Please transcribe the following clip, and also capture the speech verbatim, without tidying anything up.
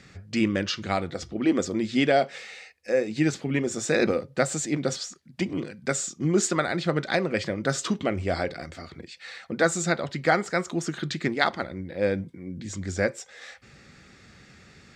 dem Menschen gerade das Problem ist. Und nicht jeder, äh, jedes Problem ist dasselbe. Das ist eben das Ding, das müsste man eigentlich mal mit einrechnen. Und das tut man hier halt einfach nicht. Und das ist halt auch die ganz, ganz große Kritik in Japan an äh, diesem Gesetz.